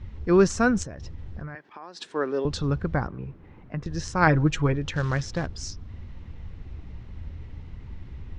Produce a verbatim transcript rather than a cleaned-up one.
It was sunset, and I paused for a little to look about me, and to decide which way to turn my steps.